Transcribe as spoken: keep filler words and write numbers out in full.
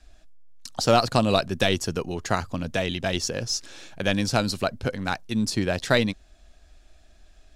So that's kind of like the data that we'll track on a daily basis. And then in terms of like putting that into their training,